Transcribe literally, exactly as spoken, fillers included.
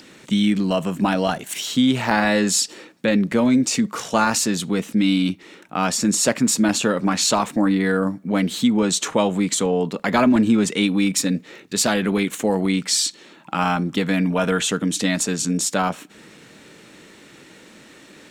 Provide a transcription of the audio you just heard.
the love of my life. He has been going to classes with me uh, since second semester of my sophomore year when he was twelve weeks old. I got him when he was eight weeks and decided to wait four weeks um, given weather circumstances and stuff.